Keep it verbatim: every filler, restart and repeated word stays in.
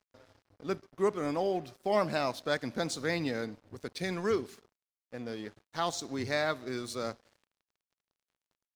lived, grew up in an old farmhouse back in Pennsylvania and with a tin roof. And the house that we have is uh,